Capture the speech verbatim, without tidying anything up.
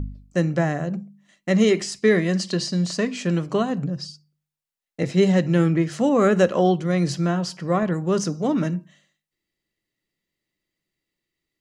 than bad, and he experienced a sensation of gladness. If he had known before that Oldring's masked rider was a woman,